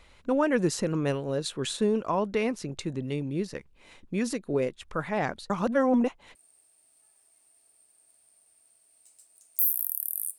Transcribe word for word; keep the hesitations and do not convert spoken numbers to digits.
No wonder the sentimentalists were soon all dancing to the new music, music which, perhaps,